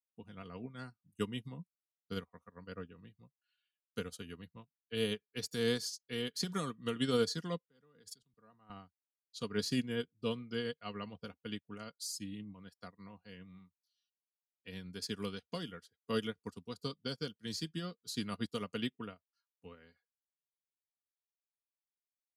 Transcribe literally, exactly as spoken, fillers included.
Bus en la Laguna, yo mismo, Pedro Jorge Romero, yo mismo, pero soy yo mismo. Eh, este es, eh, siempre me olvido decirlo, pero este es un programa sobre cine donde hablamos de las películas sin molestarnos en, en decirlo de spoilers. Spoilers, por supuesto, desde el principio. Si no has visto la película, pues